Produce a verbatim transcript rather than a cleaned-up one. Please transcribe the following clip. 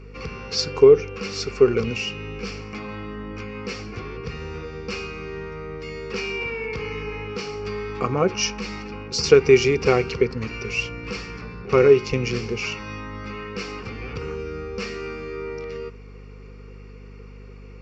skor sıfırlanır. Amaç, stratejiyi takip etmektir. Para ikincildir.